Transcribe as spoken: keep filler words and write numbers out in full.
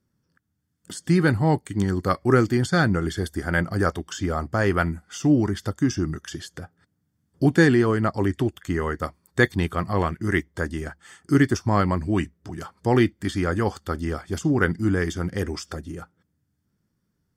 Stephen Hawkingilta udeltiin säännöllisesti hänen ajatuksiaan päivän suurista kysymyksistä. Utelijoina oli tutkijoita, tekniikan alan yrittäjiä, yritysmaailman huippuja, poliittisia johtajia ja suuren yleisön edustajia.